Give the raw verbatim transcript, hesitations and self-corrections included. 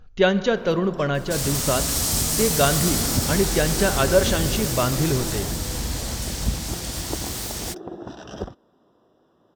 त्यांच्या तरुणपणाच्या दिवसात ते गांधी आणि त्यांच्या आदर्शांशी बांधील होते.